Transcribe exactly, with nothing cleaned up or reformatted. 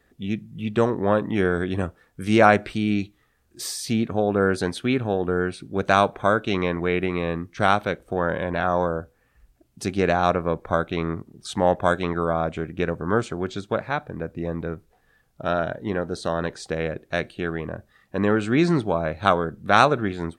You you don't want your, you know, V I P seat holders and suite holders without parking and waiting in traffic for an hour to get out of a parking, small parking garage or to get over Mercer, which is what happened at the end of, uh, you know, the Sonic stay at, at Key Arena. And there was reasons why, Howard, valid reasons